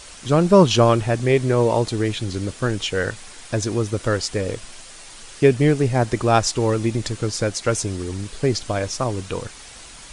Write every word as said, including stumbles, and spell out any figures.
Jean Valjean had made no alterations in the furniture, as it was the first day. He had merely had the glass door leading to Cosette's dressing-room replaced by a solid door.